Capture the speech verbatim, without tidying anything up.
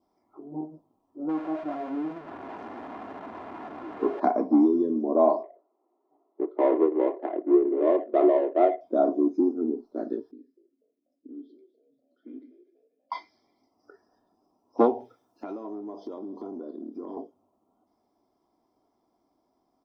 به تعبیه مراد، مطابق با تعبیه مراد بلاغت در وجوه مختلفی. خب کلام ما خیال میکنم در اینجا